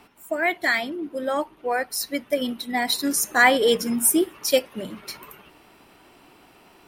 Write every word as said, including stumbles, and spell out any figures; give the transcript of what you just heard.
For a time, Bullock works with the international spy agency Checkmate.